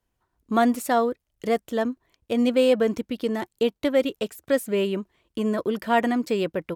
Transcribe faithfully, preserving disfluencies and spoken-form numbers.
മന്ദ്സൗർ, രത്ലം എന്നിവയെ ബന്ധിപ്പിക്കുന്ന എട്ട് വരി എക്സ്പ്രസ് വേയും ഇന്ന് ഉദ്ഘാടനം ചെയ്യപ്പെട്ടു.